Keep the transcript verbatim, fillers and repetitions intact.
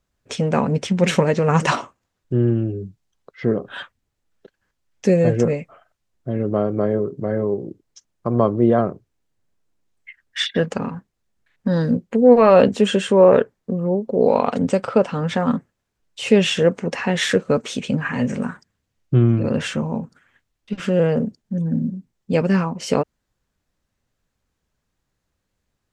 听到，你听不出来就拉倒。嗯，是的，对对还是对，还是蛮蛮有蛮有还蛮不一样的。是的。嗯，不过就是说，如果你在课堂上，确实不太适合批评孩子啦，有的嗯，时候就是嗯，也不太好。小